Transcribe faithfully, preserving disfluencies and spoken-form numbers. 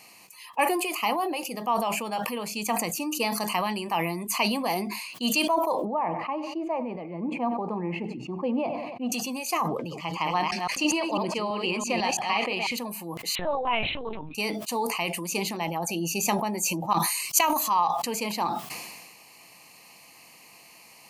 而根据台湾媒体的报道说呢，佩洛西将在今天和台湾领导人蔡英文以及包括吴尔开西在内的人权活动人士举行会面，预计今天下午离开台湾。今天我们就连线了台北市政府涉外事务总监周台竹先生来了解一些相关的情况。下午好，周先生。